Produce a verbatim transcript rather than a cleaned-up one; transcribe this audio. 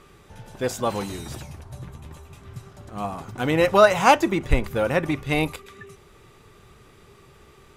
this level used. Oh, I mean, it, well, it had to be pink, though. It had to be pink.